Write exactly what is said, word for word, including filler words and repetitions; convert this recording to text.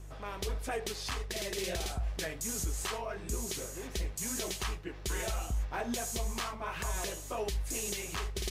Mom, what type of shit that is? Now you's a sore loser, and you don't keep it real. I left my mama house at fourteen and hit